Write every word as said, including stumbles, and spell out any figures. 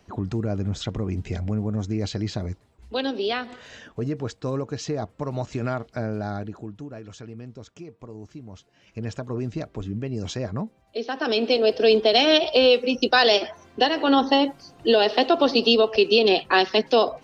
y cultura de nuestra provincia. Muy buenos días, Elizabeth. Buenos días. Oye, pues todo lo que sea promocionar la agricultura y los alimentos que producimos en esta provincia, pues bienvenido sea, ¿no? Exactamente. Nuestro interés eh, principal es dar a conocer los efectos positivos que tiene a efectos